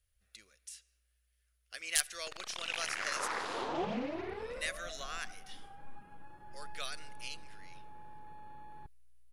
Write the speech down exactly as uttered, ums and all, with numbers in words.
do it. I mean, after all, which one of us has never lied or gotten angry?